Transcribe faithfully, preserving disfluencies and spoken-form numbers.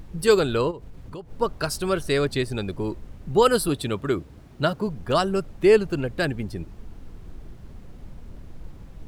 ఉద్యోగంలో గొప్ప కస్టమర్ సేవ చేసినందుకు బోనస్ వచ్చినప్పుడు నాకు గాల్లో తేలుతున్నట్టు అనిపించింది.